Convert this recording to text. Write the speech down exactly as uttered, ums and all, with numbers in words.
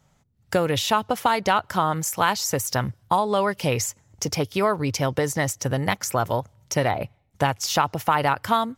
Go to shopify.com slash system, all lowercase, to take your retail business to the next level today. That's shopify.com